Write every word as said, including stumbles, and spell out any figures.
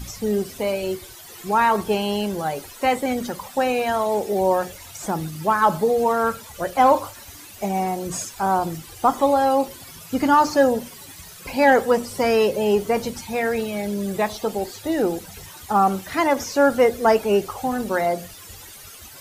to, say, wild game like pheasant or quail or some wild boar or elk and um, buffalo. You can also pair it with, say, a vegetarian vegetable stew. Um, kind of serve it like a cornbread